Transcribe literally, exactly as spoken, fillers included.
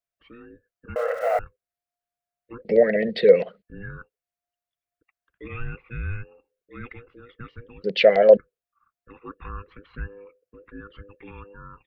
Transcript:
born into the child.